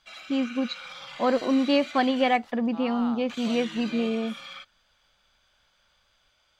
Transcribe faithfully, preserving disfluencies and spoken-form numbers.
चीज कुछ। और उनके फनी कैरेक्टर भी थे, उनके सीरियस भी थे।